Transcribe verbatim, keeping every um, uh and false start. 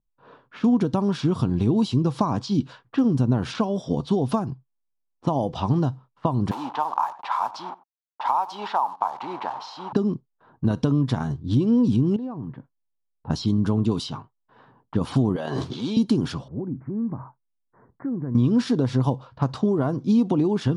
梳着当时很流行的发髻，正在那儿烧火做饭。灶旁呢放着一张矮茶几，茶几上摆着一盏锡灯，那灯盏莹莹亮着。他心中就想，这妇人一定是狐狸精吧。正在凝视的时候，他突然一不留神